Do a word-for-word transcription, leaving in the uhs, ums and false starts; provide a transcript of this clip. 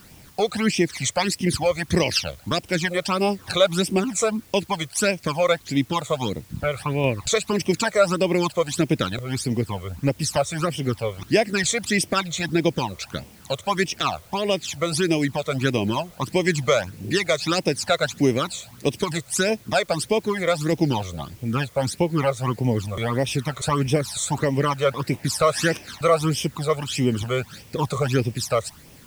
Ukrył się w hiszpańskim słowie proszę. Babka ziemniaczana, chleb ze smalcem, odpowiedź C, faworek, czyli por favor. Per favor. Sześć pączków czeka za dobrą odpowiedź na pytanie. Jestem gotowy. Na pistację zawsze gotowy. Jak najszybciej spalić jednego pączka? Odpowiedź A, polać benzyną i potem wiadomo. Odpowiedź B, biegać, latać, skakać, pływać. Odpowiedź C, daj pan spokój, raz w roku można. Daj pan spokój, raz w roku można. Ja właśnie tak cały czas słucham radia o tych pistacjach. Od razu szybko zawróciłem, żeby o to chodzi, o te pistacje.